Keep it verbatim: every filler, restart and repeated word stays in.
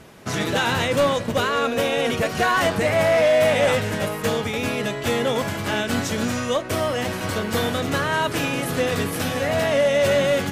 時代僕は胸に抱えて遊びだけの暗中を越えそのままビーステベス